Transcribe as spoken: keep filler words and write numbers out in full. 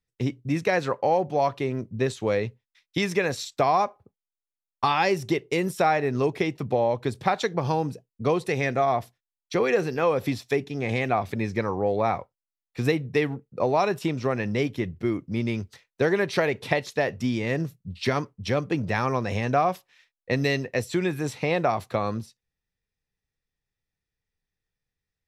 He, these guys are all blocking this way. He's going to stop, eyes, get inside and locate the ball because Patrick Mahomes goes to hand off. Joey doesn't know if he's faking a handoff and he's going to roll out because they, they, a lot of teams run a naked boot, meaning they're going to try to catch that D in, jump, jumping down on the handoff. And then as soon as this handoff comes,